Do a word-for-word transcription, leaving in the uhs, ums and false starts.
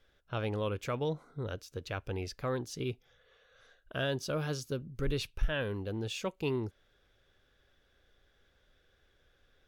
having a lot of trouble. That's the Japanese currency. And so has the British pound. And the shocking